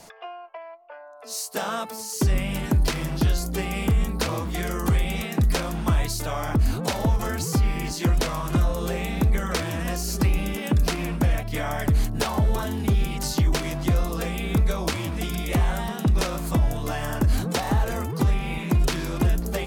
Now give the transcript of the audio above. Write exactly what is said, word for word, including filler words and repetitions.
Stop thinking, just think of your income, my star. Overseas you're gonna linger in a stinky backyard. No one needs you with your lingo in the Anglophone land. Better cling to the